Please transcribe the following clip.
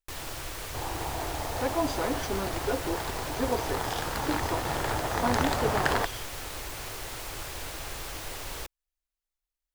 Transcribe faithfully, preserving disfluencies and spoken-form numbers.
cinquante-cinq chemin du Plateau, zéro sept, sept cents, Saint-Just-d'Ardèche.